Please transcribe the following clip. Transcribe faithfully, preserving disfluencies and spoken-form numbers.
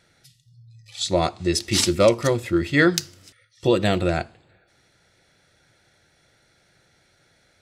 slot this piece of Velcro through here, pull it down to that